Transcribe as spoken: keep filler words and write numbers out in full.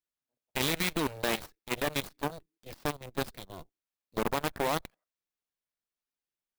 Elebidun naiz eleaniztun izan nintezkegu, norbanakoak